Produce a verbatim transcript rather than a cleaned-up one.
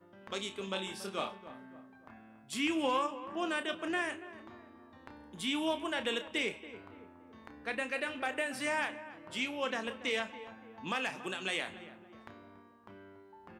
bagi kembali segar. Jiwa pun ada penat, jiwa pun ada letih. Kadang-kadang badan sihat, jiwa dah letih, malas aku nak melayan.